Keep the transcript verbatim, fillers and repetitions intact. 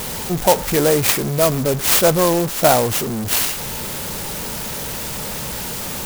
and population numbered several thousands.